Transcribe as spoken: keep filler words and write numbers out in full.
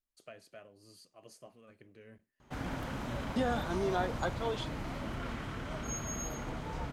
space battles, there's other stuff that they can do. Yeah, I mean, I, I probably should